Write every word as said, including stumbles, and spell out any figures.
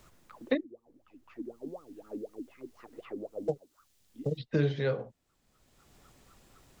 Je te jure.